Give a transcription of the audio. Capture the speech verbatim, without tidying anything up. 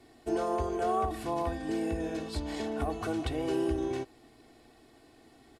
No, no, for years I'll contain